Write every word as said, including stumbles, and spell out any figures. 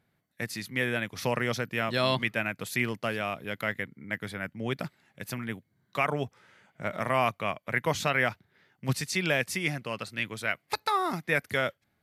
Että siis mietitään niinku sorjoset ja Joo. mitä näitä on, silta ja, ja kaiken näköisiä näitä muita. Että semmoinen niinku karu, äh, raaka rikossarja. Mutta sitten silleen, että siihen tuotaisiin niinku se, tiedätkö,